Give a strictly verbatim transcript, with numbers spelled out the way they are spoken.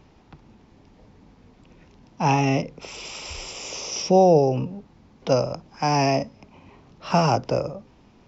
I formed I had